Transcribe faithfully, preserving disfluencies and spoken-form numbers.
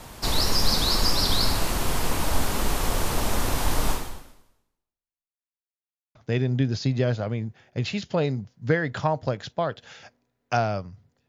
They didn't do the C G I. I mean, and she's playing very complex parts. Um,